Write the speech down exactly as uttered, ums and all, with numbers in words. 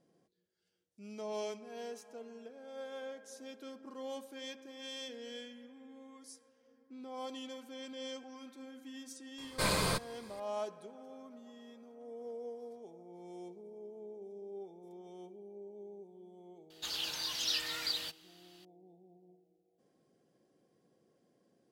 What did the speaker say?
Non est lex et propheteus, non in venerunt visionem ad Domino.